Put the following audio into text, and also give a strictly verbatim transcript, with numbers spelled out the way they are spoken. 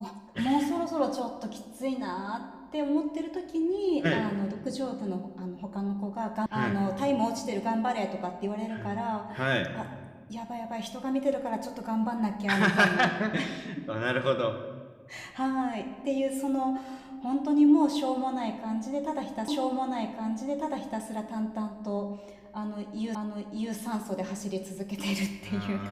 もうそろそろちょっときついなって思ってる時に、はい、あの陸上部のあの他の子がが、はい、あのタイム落ちてる頑張れとかって言われるから、はい、あやばいやばい人が見てるからちょっと頑張んなきゃみたいななるほどはいっていうその本当にもうしょうもない感じでただひたしょうもない感じでただひたすら淡々とあの有あの有酸素で走り続けているっていう